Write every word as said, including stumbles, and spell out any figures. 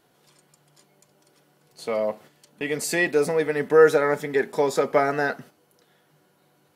So you can see it doesn't leave any burrs. I don't know if you can get close up on that.